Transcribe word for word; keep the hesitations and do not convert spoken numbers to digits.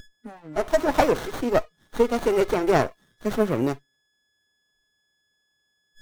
哎，他这还有十七个，所以他现在降价了。他说什么呢？